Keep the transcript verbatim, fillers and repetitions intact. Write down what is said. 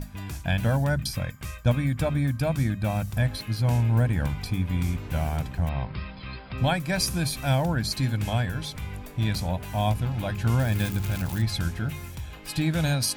and our website, w w w dot x zone radio t v dot com. My guest this hour is Stephen Myers. He is an author, lecturer, and independent researcher. Stephen has